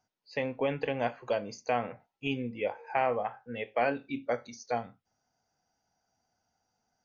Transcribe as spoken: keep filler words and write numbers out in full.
Se encuentra en Afganistán, India, Java, Nepal y Pakistán.